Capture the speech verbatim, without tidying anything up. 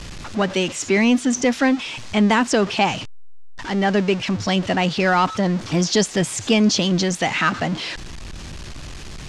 What they experience is different, and that's okay. Another big complaint that I hear often is just the skin changes that happen.